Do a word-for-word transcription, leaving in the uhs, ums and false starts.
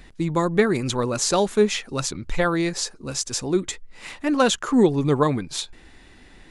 The barbarians were less selfish, less imperious, less dissolute, and less cruel than the Romans.